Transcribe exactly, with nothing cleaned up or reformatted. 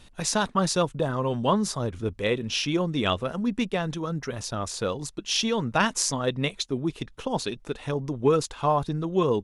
I sat myself down on one side of the bed and she on the other, and we began to undress ourselves, but she on that side next the wicked closet that held the worst heart in the world.